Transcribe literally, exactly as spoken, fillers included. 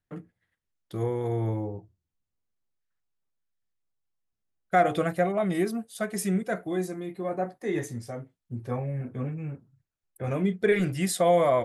Tô. Cara, eu tô naquela lá mesmo, só que assim, muita coisa meio que eu adaptei, assim, sabe? Então, eu não, eu não me prendi só